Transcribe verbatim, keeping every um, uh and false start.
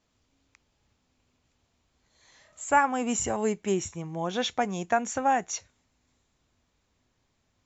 самые веселые песни можешь по ней танцевать